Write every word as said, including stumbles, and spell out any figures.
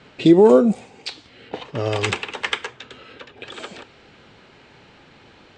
keyboard. Um,